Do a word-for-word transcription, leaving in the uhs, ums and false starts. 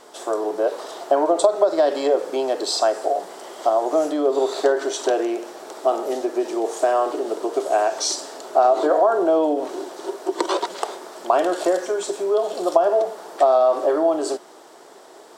for a little bit. And we're going to talk about the idea of being a disciple. Uh, we're going to do a little character study on an individual found in the book of Acts. Uh, there are no minor characters, if you will, in the Bible. Um, everyone is